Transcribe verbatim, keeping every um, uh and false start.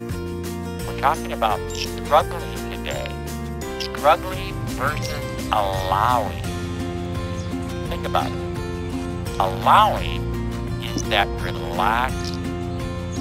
We're talking about struggling today. Struggling versus allowing. Think about it. Allowing is that relaxed